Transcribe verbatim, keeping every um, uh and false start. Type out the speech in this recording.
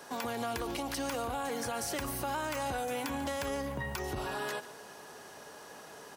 When I look into your eyes, I see fire in there.